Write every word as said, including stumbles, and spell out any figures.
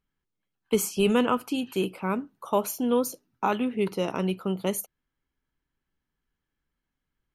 Bis jemand auf die Idee kam, kostenlos Aluhüte an die Kongress